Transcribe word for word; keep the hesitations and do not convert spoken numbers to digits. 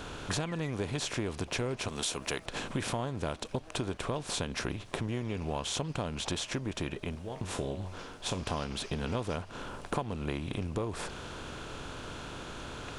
Examining the history of the Church on the subject, we find that up to the twelfth century, communion was sometimes distributed in one form, sometimes in another, commonly in both.